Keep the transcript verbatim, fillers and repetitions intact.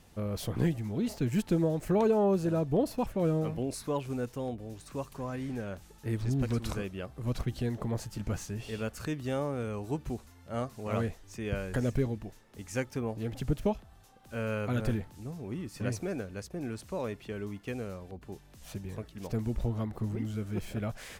euh, son œil d'humoriste, justement. Florian Oz est là. Bonsoir Florian. Euh, bonsoir Jonathan, bonsoir Coraline. Et vous, votre, que vous allez bien. Votre week-end, comment s'est-il passé ? Eh bah très bien, euh, repos. Hein, voilà. Ah oui. C'est, euh, canapé, c'est... repos. Exactement. Il y a un petit peu de sport ? Euh, à la bah, télé. Non, oui, c'est oui. la semaine. La semaine, le sport, et puis euh, le week-end, euh, repos. C'est bien. Tranquillement. C'est un beau programme que vous oui. nous avez fait là.